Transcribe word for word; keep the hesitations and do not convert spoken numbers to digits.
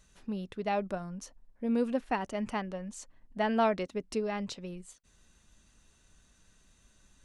meat without bones, remove the fat and tendons, then lard it with two anchovies.